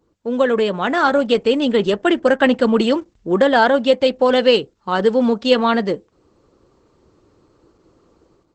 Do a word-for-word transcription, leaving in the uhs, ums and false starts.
உங்களுடைய மன ஆரோக்கியத்தை நீங்கள் எப்படி புறக்கணிக்க முடியும்? உடல் ஆரோக்கியத்தைப் போலவே அதுவும் முக்கியமானது.